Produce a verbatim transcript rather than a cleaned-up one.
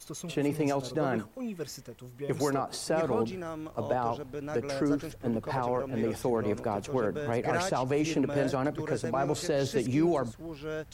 Is anything else done if we're not settled about the truth and the power and the authority of God's Word, right? Our salvation depends on it because the Bible says that you are